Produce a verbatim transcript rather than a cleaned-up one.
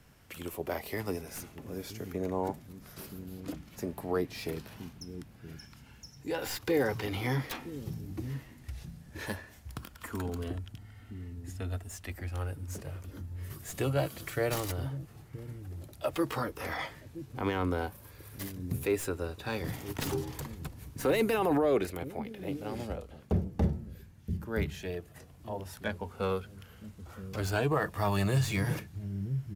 beautiful back here. Look at this leather stripping and all. It's in great shape. You got a spare up in here. Cool, man. Still got the stickers on it and stuff. Still got the tread on the upper part there. I mean on the face of the tire. So it ain't been on the road is my point. It ain't been on the road. Great shape. All the speckle coat. Or Zybark probably in this year.